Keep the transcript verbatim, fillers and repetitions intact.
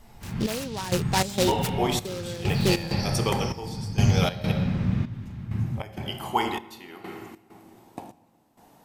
你話閉氣 well, oysters in a can. That's about the closest thing that I can I can equate it to.